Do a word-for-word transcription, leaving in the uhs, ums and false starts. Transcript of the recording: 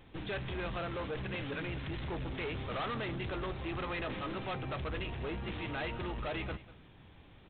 విద్యార్థి వ్యవహారంలో వెంటనే నిర్ణయం తీసుకోకుంటే రానున్న ఎన్నికల్లో తీవ్రమైన భంగపాటు తప్పదని వైసీపీ నాయకులు కార్యకర్తలు